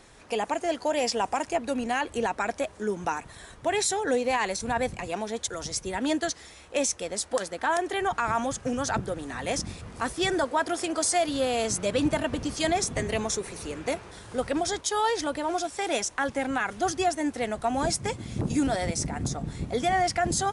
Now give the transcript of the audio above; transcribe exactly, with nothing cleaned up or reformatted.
que la parte del core es la parte abdominal y la parte lumbar. Por eso lo ideal es, una vez hayamos hecho los estiramientos, es que después de cada entreno hagamos unos abdominales. Haciendo cuatro o cinco series de veinte repeticiones tendremos suficiente. Lo que hemos hecho hoy, lo que vamos a hacer es alternar dos días de entreno como este y uno de descanso. El día de descanso